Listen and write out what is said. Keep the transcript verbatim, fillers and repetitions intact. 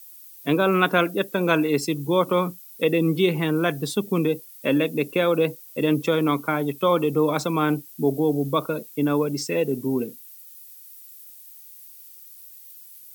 e ngal natal ƴettangal e sit goto eɗen jiya hen ladde sukkunde e leɗɗe kewɗe eɗen coyno kaaje towɗe dow asaman mo goobu baka ina waɗi seeɗa duule.